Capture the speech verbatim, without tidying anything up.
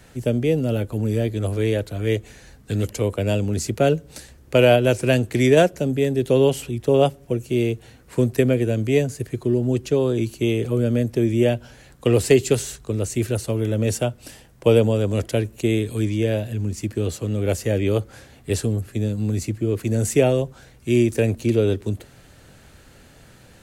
y también a la comunidad que nos ve a través de nuestro canal municipal, para la tranquilidad también de todos y todas, porque fue un tema que también se especuló mucho y que obviamente hoy día con los hechos, con las cifras sobre la mesa, podemos demostrar que hoy día el municipio de Osorno, gracias a Dios, es un, un municipio financiado y tranquilo desde el punto